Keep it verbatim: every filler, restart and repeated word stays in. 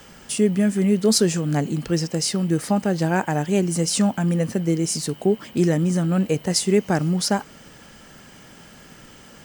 Tu es bienvenue dans ce journal. Une présentation de Fanta Diarra à la réalisation Aminata Dele Sissoko et la mise en onde est assurée par Moussa